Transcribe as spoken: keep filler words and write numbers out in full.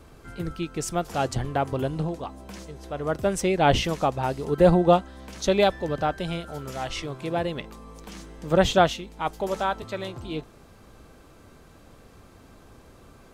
इनकी किस्मत का झंडा बुलंद होगा। इस परिवर्तन से राशियों का भाग्य उदय होगा। चलिए आपको बताते हैं उन राशियों के बारे में। वृष राशि, आपको बताते चलें कि एक